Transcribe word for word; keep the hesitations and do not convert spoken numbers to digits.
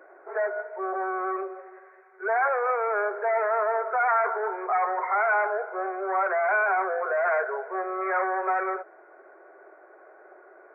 تكفرون لن تنفعكم أرحامكم ولا أولادكم يوم القيامة